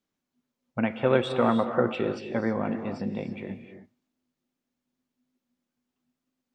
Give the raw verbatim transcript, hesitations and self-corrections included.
When a killer storm approaches, everyone is in danger.